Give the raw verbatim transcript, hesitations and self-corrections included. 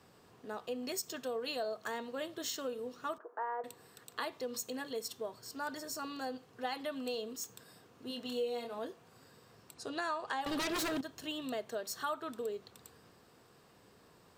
Now in this tutorial I am going to show you how to add items in a list box. Now this is some uh, random names, V B A and all. So now I am going to show you the three methods how to do it.